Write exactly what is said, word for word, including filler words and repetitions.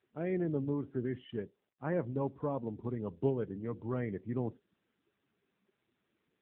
I ain't in the mood for this shit. I have no problem putting a bullet in your brain if you don't